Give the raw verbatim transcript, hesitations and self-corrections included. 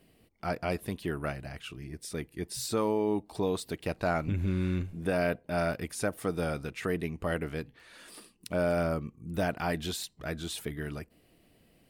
I, I think you're right, actually. It's like it's so close to Catan mm-hmm. that uh, except for the, the trading part of it, um, that I just I just figured like